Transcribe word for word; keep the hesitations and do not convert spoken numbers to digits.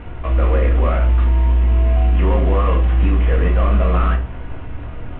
of the way it works. Your world's future is on the line.